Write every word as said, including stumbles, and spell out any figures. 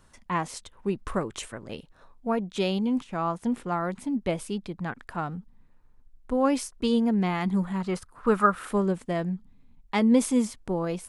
asked reproachfully, why Jane and Charles and Florence and Bessie did not come. Boyce being a man who had his quiver full of them, and Missus Boyce